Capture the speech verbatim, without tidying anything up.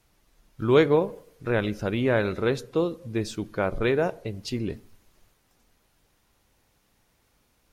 Luego realizaría el resto de su carrera en Chile.